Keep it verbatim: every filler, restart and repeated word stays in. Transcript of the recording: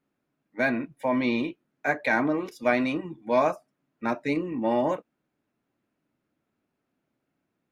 when, for me, a camel's whining was nothing more